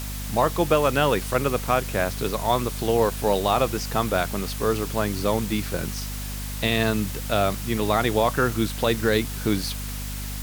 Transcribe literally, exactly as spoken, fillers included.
Marco Bellinelli, friend of the podcast, is on the floor for a lot of this comeback when the Spurs are playing zone defense. And, um, you know, Lonnie Walker, who's played great, who's